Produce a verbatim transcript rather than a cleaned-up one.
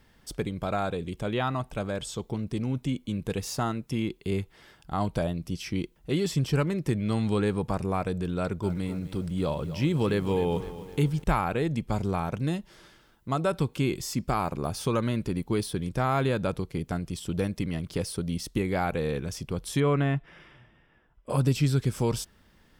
per imparare l'italiano attraverso contenuti interessanti e autentici. E io sinceramente non volevo parlare dell'argomento di oggi, volevo evitare di parlarne, ma dato che si parla solamente di questo in Italia, dato che tanti studenti mi hanno chiesto di spiegare la situazione, ho deciso che forse